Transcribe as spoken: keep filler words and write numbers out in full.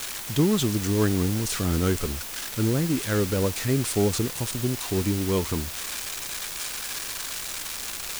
The doors of the drawing room were thrown open, and Lady Arabella came forth and offered them cordial welcome.